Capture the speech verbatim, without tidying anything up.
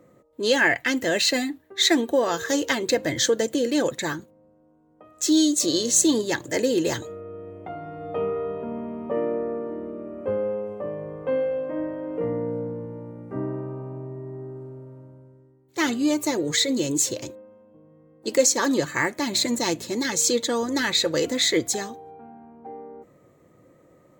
尼尔·安德森《胜过黑暗》这本书的第六章，积极信仰的力量。大约在五十年前，一个小女孩诞生在田纳西州纳什维的市郊。